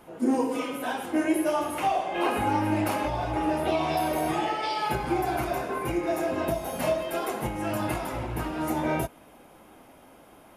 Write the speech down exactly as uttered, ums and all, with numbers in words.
Through kings and spirit songs, oh, I stand in the Lord in the